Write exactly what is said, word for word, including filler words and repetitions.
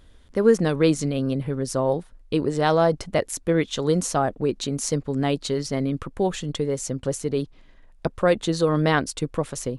There was no reasoning in her resolve. It was allied to that spiritual insight which, in simple natures and in proportion to their simplicity, approaches or amounts to prophecy.